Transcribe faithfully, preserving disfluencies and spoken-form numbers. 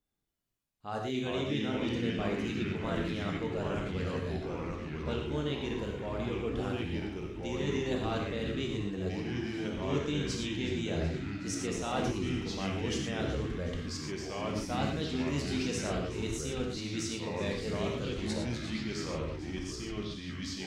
आधी घड़ी भी न बीतने पाई थी कि कुमार की आंखों का रंग बदल गया। पलकों ने गिरकर पौड़ियों को ढांक लिया। धीरे धीरे हाथ पैर भी हिलने लगे। दो तीन चीखे भी आई, जिसके साथ ही कुमार होश में आकर उठ बैठे। साथ में ज्योतिष जी के साथ तेज सिंह और जीवी सिंह को बैठे देखकर पूछा,